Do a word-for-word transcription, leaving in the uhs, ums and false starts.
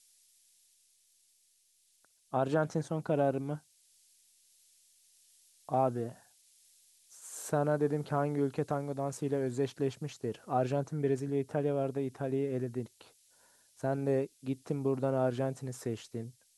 Arjantin son kararı mı? Abi sana dedim ki hangi ülke tango dansı ile özdeşleşmiştir? Arjantin, Brezilya, İtalya vardı. İtalya'yı eledik. Sen de gittin buradan Arjantin'i seçtin.